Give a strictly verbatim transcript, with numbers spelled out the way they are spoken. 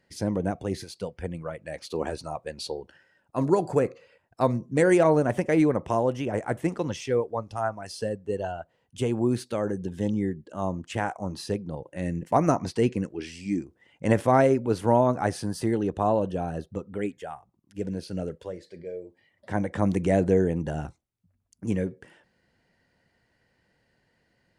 December, and that place is still pending right next door. It has not been sold. Um, real quick, um, Mary Ellen, I think I owe you an apology. I, I think on the show at one time I said that uh, Jay Wu started the Vineyard um, chat on Signal, and if I'm not mistaken, it was you. And if I was wrong, I sincerely apologize, but great job giving us another place to go kind of come together and, uh, you know,